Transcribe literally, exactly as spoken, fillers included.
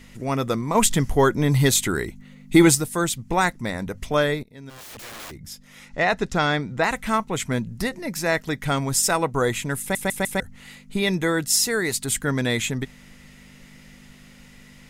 one of the most important in history. He was the first black man to play in the leagues. At the time, that accomplishment didn't exactly come with celebration or fanfare. He endured serious discrimination.